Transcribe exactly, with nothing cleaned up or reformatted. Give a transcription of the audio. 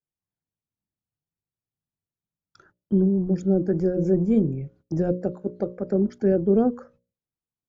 Ну, можно это делать за деньги. Делать так вот так, потому что я дурак.